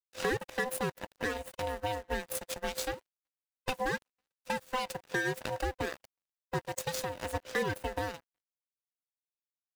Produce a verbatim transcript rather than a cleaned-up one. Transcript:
Have things like a life in a real-world situation? If not, feel free to pause and go back. Repetition is a powerful way.